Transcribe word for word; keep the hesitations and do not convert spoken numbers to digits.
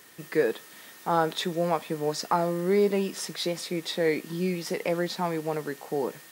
good uh, to warm up your voice. I really suggest you to use it every time you want to record.